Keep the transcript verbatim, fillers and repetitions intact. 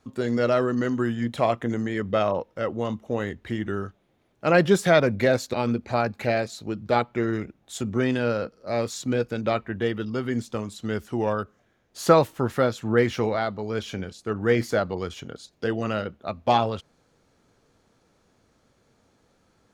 Thing that I remember you talking to me about at one point, Peter, and I just had a guest on the podcast with Doctor Sabrina uh, Smith and Doctor David Livingstone Smith, who are self-professed racial abolitionists. They're race abolitionists. They want to abolish